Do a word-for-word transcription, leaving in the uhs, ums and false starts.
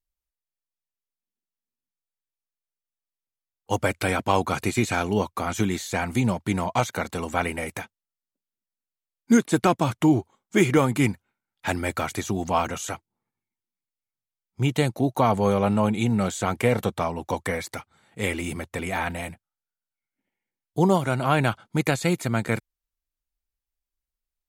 Opettaja paukahti sisään luokkaan sylissään vino-pino askarteluvälineitä. Nyt se tapahtuu, vihdoinkin, hän mekasti suuvaahdossa. Miten kukaan voi olla noin innoissaan kertotaulukokeesta, Eeli ihmetteli ääneen. Unohdan aina, mitä seitsemän kertaa